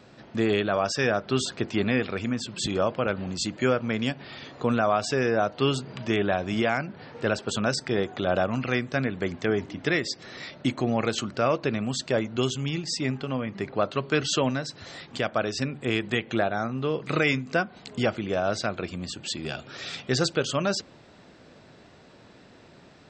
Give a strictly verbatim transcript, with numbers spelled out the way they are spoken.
de la base de datos que tiene del régimen subsidiado para el municipio de Armenia con la base de datos de la DIAN de las personas que declararon renta en el veinte veintitrés, y como resultado tenemos que hay dos mil ciento noventa y cuatro personas que aparecen eh, declarando renta y afiliadas al régimen subsidiado. Esas personas